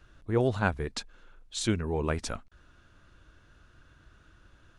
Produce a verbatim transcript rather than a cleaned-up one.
We all have it, sooner or later.